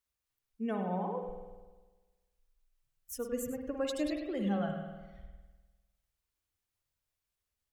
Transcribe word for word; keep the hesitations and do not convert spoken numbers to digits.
No, co bychom k tomu ještě řekli, hele?